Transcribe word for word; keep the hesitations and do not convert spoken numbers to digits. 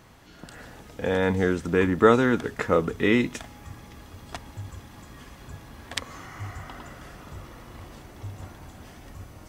And here's the baby brother, the Cub eight.